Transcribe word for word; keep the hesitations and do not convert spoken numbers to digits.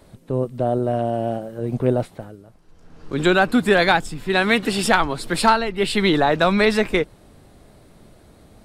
dal, in quella stalla. Buongiorno a tutti ragazzi, finalmente ci siamo, speciale diecimila, è da un mese che